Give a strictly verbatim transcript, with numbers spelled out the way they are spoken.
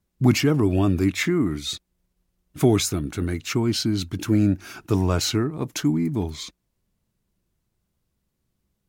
whichever one they choose. Force them to make choices between the lesser of two evils.